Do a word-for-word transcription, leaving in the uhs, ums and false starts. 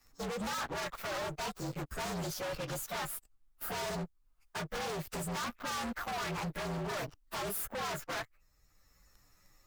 He would not work for old Becky, who plainly showed her distrust, saying, "A brave does not grind corn and bring wood, that is squaw's work."